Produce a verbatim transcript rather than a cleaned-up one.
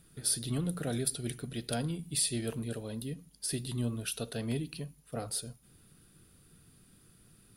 Соединенное Королевство Великобритании и Северной Ирландии, Соединенные Штаты Америки, Франция.